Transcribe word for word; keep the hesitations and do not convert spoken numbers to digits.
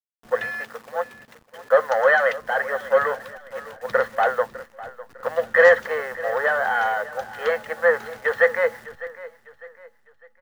Entonces me voy a aventar yo solo sin ningún respaldo. ¿Cómo crees que me voy a, a con quién? ¿Quién me, yo sé que